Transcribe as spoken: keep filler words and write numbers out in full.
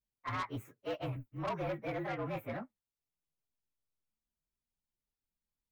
Ah, y Smoker era el dragón ese, ¿no?